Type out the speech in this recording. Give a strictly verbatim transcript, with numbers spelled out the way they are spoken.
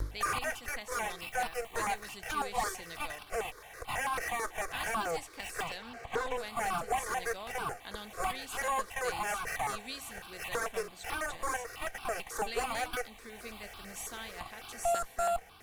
They came to Thessalonica, where there was a Jewish synagogue. As was his custom, Paul went into the synagogue, and on three Sabbath days he reasoned with them from the Scriptures, explaining and proving that the Messiah had to suffer